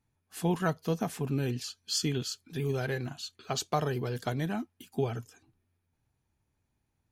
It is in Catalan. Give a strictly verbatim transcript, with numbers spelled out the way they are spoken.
Fou rector de Fornells, Sils, Riudarenes, l'Esparra i Vallcanera i Quart.